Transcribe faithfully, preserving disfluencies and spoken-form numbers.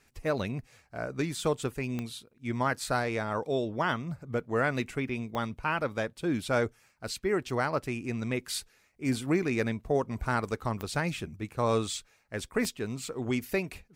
telling. Uh, these sorts of things, you might say, are all one, but we're only treating one part of that too. So a spirituality in the mix is really an important part of the conversation, because as Christians, we think